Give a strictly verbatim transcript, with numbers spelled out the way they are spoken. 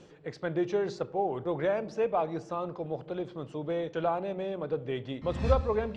Expenditure support programme से पाकिस्तान को मुख्तलिफ मंसूबे चलाने में मदद देगी। मज़कूरा प्रोग्राम